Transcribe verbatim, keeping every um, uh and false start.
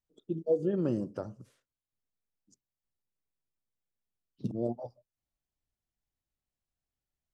que movimenta.